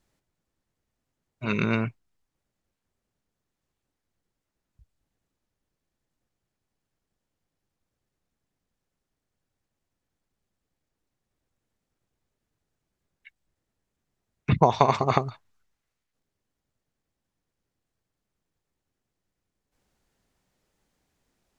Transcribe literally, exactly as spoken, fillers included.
อืมอ๋อ